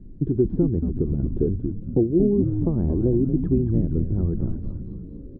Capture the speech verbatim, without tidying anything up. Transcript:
To the summit of the mountain, a wall of fire lay between them and paradise.